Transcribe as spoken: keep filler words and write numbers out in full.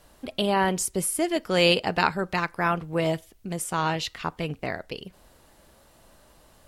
and specifically about her background with massage cupping therapy.